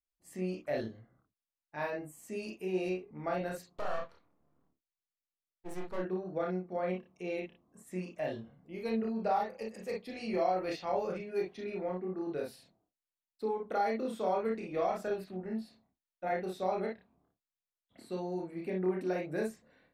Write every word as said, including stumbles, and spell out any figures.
Cl, and Ca minus top is equal to one point eight Cl. You can do that. It's actually your wish how you actually want to do this. So try to solve it yourself, students. Try to solve it. So we can do it like this.